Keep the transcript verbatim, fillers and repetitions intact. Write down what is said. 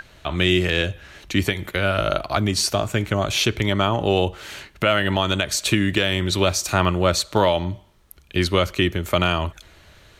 me here, do you think uh, I need to start thinking about shipping him out, or bearing in mind the next two games, West Ham and West Brom, he's worth keeping for now?